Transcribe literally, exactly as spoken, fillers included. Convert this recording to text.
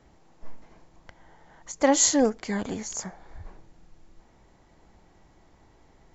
страшилки алиса